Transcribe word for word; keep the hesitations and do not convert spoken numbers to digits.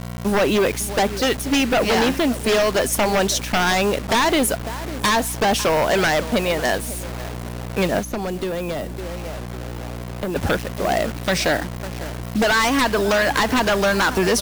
what you expected it to be, but yeah. when you can feel that someone's trying, that is as special, in my opinion, as, you know, someone doing it in the perfect way. For sure. But I had to learn, I've had to learn that through this